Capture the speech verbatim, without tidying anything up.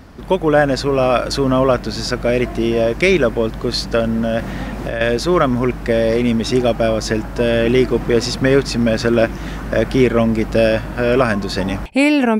Kogu lääne suuna ulatuses, aga eriti Keila poolt, kust on suurem hulk inimesi igapäevaselt liigub ja siis me jõudsime selle kiirrongide lahenduseni. Elron